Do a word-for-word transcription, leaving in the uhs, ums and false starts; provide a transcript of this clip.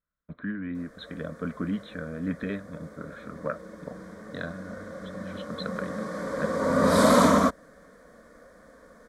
non plus, et parce qu'elle est un peu alcoolique, euh, elle l'était, donc euh, je, voilà, bon, il y a des choses comme ça pas évidentes.